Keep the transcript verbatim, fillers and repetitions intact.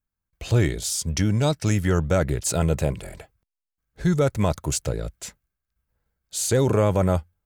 Please do not leave your baggage unattended. Hyvät matkustajat. Seuraavana